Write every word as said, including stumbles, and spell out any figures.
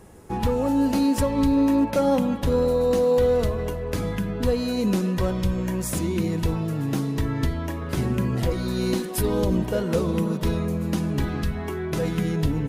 Lonely dòng tang tơ ngay nun văn xì lung hình hay chôm ta lâu đình ngay nun